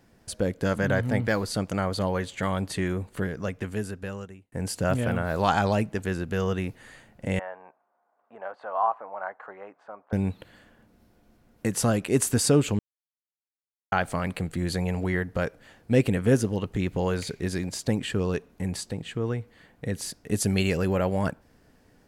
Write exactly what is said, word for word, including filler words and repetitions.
aspect of it. Mm-hmm. I think that was something I was always drawn to, for like the visibility and stuff. Yeah. And I, I like the visibility. And, you know, so often when I create something, it's like, it's the social I find confusing and weird, but making it visible to people is, is instinctually, instinctually, it's, it's immediately what I want.